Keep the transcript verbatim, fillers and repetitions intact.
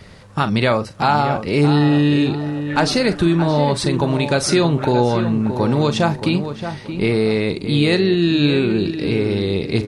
Ah, mirá vos. Ah, el... Ayer estuvimos en comunicación con, con Hugo Yasky, eh, y él eh,